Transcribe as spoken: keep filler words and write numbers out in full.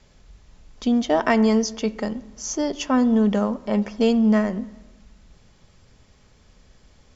Ginger Onions Chicken, Szechuan Noodle and Plain Naan